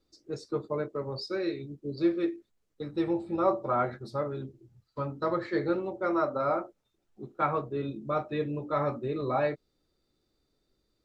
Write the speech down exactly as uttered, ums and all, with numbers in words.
esse que eu falei para você, inclusive, ele teve um final trágico, sabe? Ele, quando estava chegando no Canadá, o carro dele, bateram no carro dele lá e